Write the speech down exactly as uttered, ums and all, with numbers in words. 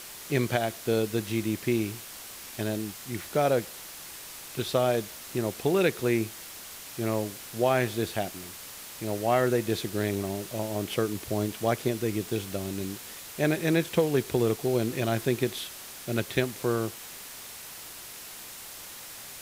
impact the, the G D P. And then you've got to decide, you know, politically, you know, why is this happening? You know, why are they disagreeing on, on certain points? Why can't they get this done? And and, and it's totally political, and, and I think it's an attempt for